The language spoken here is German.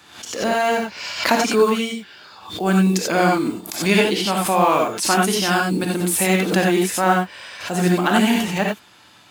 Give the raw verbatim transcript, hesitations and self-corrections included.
äh, Kategorie. Und ähm, während ich noch vor zwanzig Jahren mit einem Zelt unterwegs war, also mit einem Anhänger